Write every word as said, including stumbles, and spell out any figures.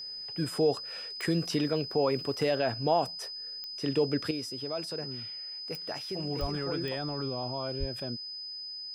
Du får kun tilgang på å importere mat til dobbelt pris, ikke vel? Så det, mm. dette er ikke... Og hvordan gjør du det når du da har fem...